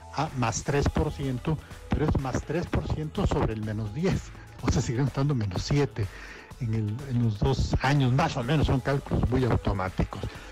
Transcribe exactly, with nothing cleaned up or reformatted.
a más tres por ciento, pero es más tres por ciento sobre el menos diez, o sea, siguen estando menos siete en, el, en los dos años, más o menos, son cálculos muy automáticos.